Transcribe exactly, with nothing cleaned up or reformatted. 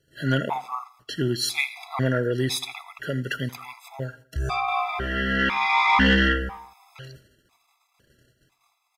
and then to C. When I released it, it would come between three and four.